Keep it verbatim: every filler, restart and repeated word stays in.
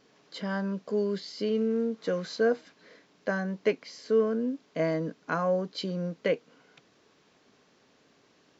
Chan Khun Sing Joseph Tan Teck Soon and Oon Jin Teik